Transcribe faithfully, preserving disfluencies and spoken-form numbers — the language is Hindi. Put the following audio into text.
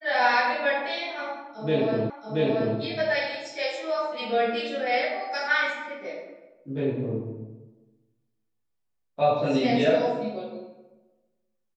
आगे बढ़ते हैं हम अ, बिल्कुल, अ, बिल्कुल, ये बताइए स्टैचू ऑफ लिबर्टी जो है वो कहाँ स्थित है? बिल्कुल। ऑप्शन दीजिए स्टैचू आप। Of liberty